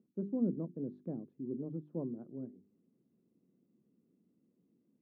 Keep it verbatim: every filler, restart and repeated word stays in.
If this one had not been a scout, he would not have swum that way.